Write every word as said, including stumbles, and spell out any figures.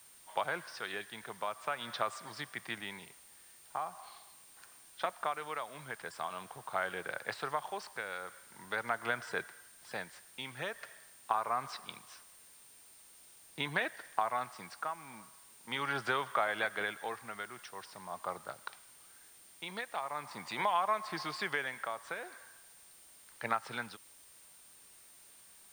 պահել, всё, երկինքը բացա, ինչ ուզի պիտի լինի։ Հա։ Շատ կարևոր է ում հետ ես անում քո քայլերը։ Այսօրվա խոսքը վերնագրեմ սենց իմ հետ առանց ինձ։ Իմ հետ առանց ինձ կամ մի ուրիշ ձևով կարելի է գրել օրհնվելու չորսը մակարդակ։ Իմ հետ առանց ինձ։ Հիմա առանց Հիսուսի վեր են կացել, գնացել են